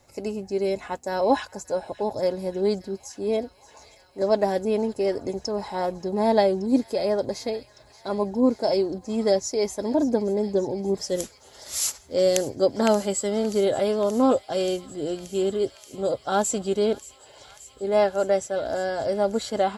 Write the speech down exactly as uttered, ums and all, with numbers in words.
ka dhigi jireen xataa wax kasta oo xuquuq ay lahayd way duudsiyeen gabadha hadii ninkeeda dhinto waxaa dumaalay wiilkii ayada dhashay ama guurka ay u diidaa si aysan mar dambe nin dambe u guursanin een gabdhaha waxay sameyn jireen ayagoo nool ay geeri aasi jireen ilaahay wuxuu dhahay idaa bushira